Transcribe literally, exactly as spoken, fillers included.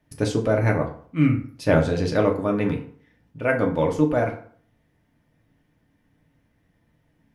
Sitten Superhero. Mm. Se on se siis elokuvan nimi. Dragon Ball Super.